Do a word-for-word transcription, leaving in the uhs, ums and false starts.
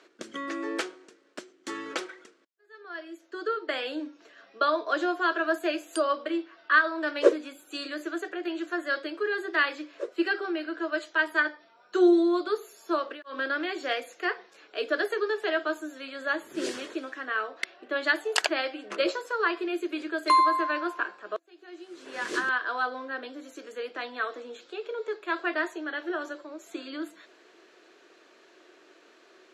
Meus amores, tudo bem? Bom, hoje eu vou falar pra vocês sobre alongamento de cílios. Se você pretende fazer ou tem curiosidade, fica comigo que eu vou te passar tudo sobre. Bom, meu nome é Jéssica e toda segunda-feira eu posto os vídeos assim aqui no canal. Então já se inscreve, deixa seu like nesse vídeo que eu sei que você vai gostar, tá bom? Eu sei que hoje em dia a, o alongamento de cílios ele tá em alta, gente. Quem é que não tem, quer acordar assim maravilhosa com os cílios?